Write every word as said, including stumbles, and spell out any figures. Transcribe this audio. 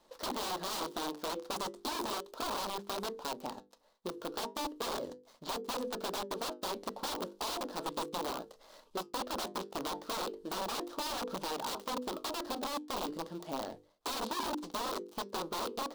Come on home, fan folks, for this in-depth pull on your favorite podcast. With Progressive is. Just visit the Progressive website to quote with all the coverages you want. You'll see Progressive's direct rate, then that tool will provide options from other companies so you can compare. And you can do it, just the rate